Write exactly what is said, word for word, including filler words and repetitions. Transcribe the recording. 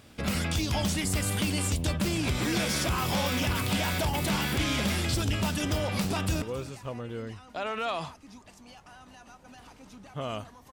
qui ronge les esprits, les utopies, le charognard qui attend un pire. Je n'ai pas de nom, pas de... What is this Hummer doing? I don't know. Huh.